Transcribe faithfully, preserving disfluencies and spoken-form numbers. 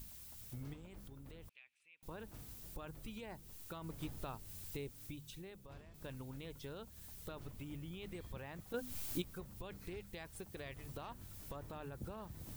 में तुंदे टैक्सें पर परतियै कम्म कीता ते पिछले ब'रै कनूनें च तब्दीलियें दे परैंत्त इक बड्डे टैक्स क्रेडिट दा पता लग्गा।